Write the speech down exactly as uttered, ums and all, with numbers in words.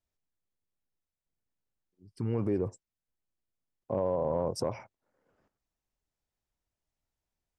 السموم البيضاء. اه اه صح.